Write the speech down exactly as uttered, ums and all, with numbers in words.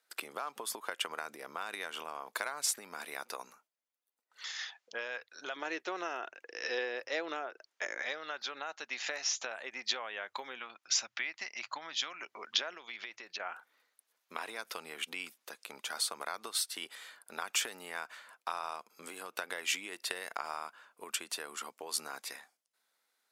Kým vám, poslucháčom Rádia Mária, želám vám krásny mariatón. Eh, la maratona eh, è, una, è una giornata di festa e di gioia, come lo sapete e come già lo vivete già. Mariatón je vždy takým časom radosti, nadšenia a vy ho tak aj žijete a určite už ho poznáte.